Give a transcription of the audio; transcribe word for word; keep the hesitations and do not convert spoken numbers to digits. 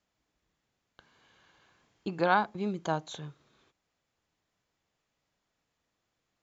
игра в имитацию